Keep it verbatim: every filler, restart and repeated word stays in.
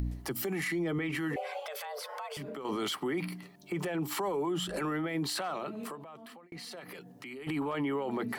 to finishing a major defense budget bill this week. He then froze and remained silent for about twenty seconds. The eighty-one-year-old McConnell